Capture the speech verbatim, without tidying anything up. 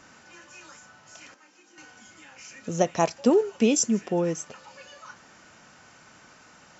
за cartoon песню поезд